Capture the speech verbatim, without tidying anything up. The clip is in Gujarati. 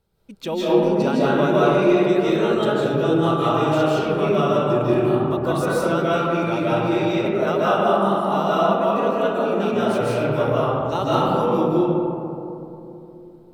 ચૌદમી જાન્યુઆરી કેરળના જંગલમાં આવેલા શ્રીમાતા મંદિરમાં મકર સંક્રાંતિની રાત્રે પ્રગટાવવામાં આ પવિત્ર અગ્નિના દર્શનમાં લાખો લોકો